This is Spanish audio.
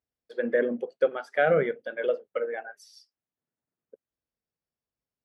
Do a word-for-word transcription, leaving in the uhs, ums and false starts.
venderlo un poquito más caro y obtener las mejores ganancias.